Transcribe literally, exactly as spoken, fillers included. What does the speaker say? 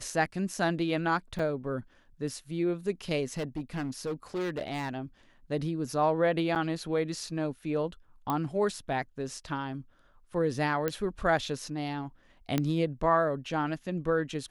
second Sunday in October, this view of the case had become so clear to Adam that he was already on his way to Snowfield, on horseback this time, for his hours were precious now, and he had borrowed Jonathan Burge's